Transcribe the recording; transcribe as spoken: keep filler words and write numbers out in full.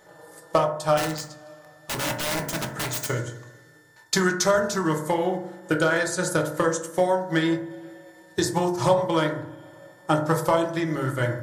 baptized, ordained to the priesthood, to return to Raphoe, the diocese that first formed me, is both humbling and profoundly moving.